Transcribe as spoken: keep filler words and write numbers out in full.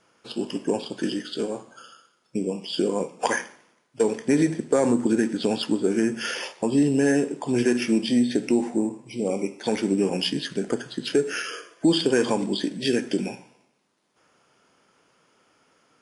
surtout plan stratégique sera, exemple, sera prêt. Donc, n'hésitez pas à me poser des questions si vous avez envie, mais comme je l'ai toujours dit, cette offre, avec trente jours de garantie, si vous n'êtes pas satisfait, vous serez remboursé directement.